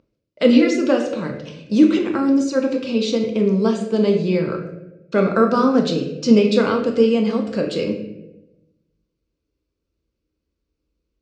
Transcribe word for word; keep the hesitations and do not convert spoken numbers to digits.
And here's the best part. You can earn the certification in less than a year, from herbology to naturopathy and health coaching.